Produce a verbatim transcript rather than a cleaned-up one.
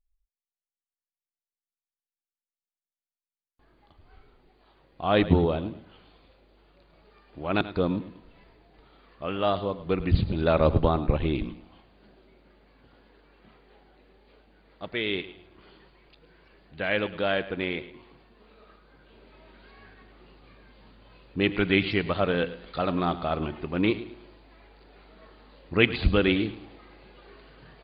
ආයිබෝවන් වණකම් අල්ලාහ් අක්බර් බිස්මිල්ලාහ් රහ්මාන් රහීම් අපේ ඩයලොග් ආයතනයේ මේ ප්‍රදේශයේ බහර කළමනාකාර මැතිතුමනි රිඩ්ස්බරි